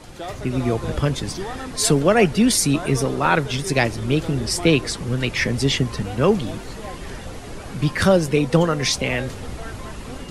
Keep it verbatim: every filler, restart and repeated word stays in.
They leave you open to punches. So what I do see is a lot of jiu-jitsu guys making mistakes when they transition to no-gi because they don't understand